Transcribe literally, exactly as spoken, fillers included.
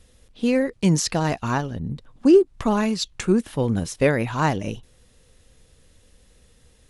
Here in Sky Island, we prize truthfulness very highly.